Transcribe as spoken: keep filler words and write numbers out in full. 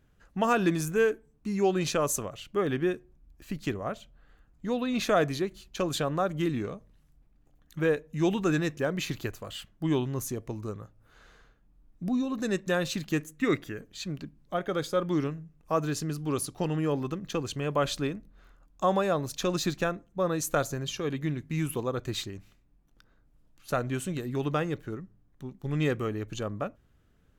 Mahallemizde bir yol inşası var. Böyle bir fikir var. Yolu inşa edecek çalışanlar geliyor. Ve yolu da denetleyen bir şirket var. Bu yolun nasıl yapıldığını. Bu yolu denetleyen şirket diyor ki, şimdi arkadaşlar buyurun, adresimiz burası, konumu yolladım, çalışmaya başlayın. Ama yalnız çalışırken bana isterseniz şöyle günlük bir yüz dolar ateşleyin. Sen diyorsun ki yolu ben yapıyorum. Bu, bunu niye böyle yapacağım ben?